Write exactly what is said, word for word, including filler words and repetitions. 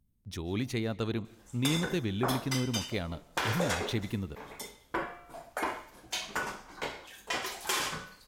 ജോലി ചെയ്യാത്തവരും നിയമത്തെ വെല്ലുവിളിക്കുന്നവരുമൊക്കെയാണ് എന്നെ ആക്ഷേപിക്കുന്നത്.